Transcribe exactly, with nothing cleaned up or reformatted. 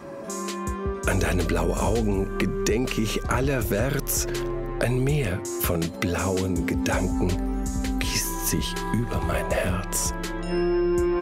An deine blauen Augen gedenk ich allerwärts, ein Meer von blauen Gedanken gießt sich über mein Herz.